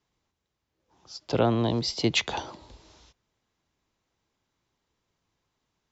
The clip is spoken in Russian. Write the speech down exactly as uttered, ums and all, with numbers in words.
странное местечко